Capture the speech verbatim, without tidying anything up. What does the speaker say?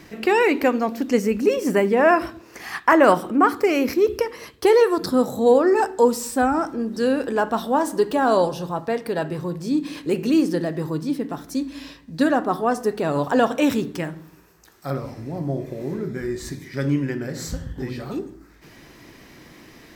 Accueil, comme dans toutes les églises d'ailleurs. Alors, Marthe et Eric, quel est votre rôle au sein de la paroisse de Cahors? Je rappelle que la Bérodie, l'église de la Bérodie fait partie de la paroisse de Cahors. Alors, Eric. Alors, moi, mon rôle, ben, c'est que j'anime les messes, déjà. Oui.